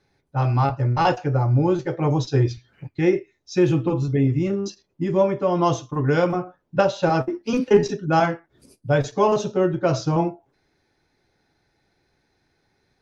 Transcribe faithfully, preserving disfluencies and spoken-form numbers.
da matemática, da música para vocês, ok? Sejam todos bem-vindos e vamos então ao nosso programa da chave interdisciplinar da Escola Superior de Educação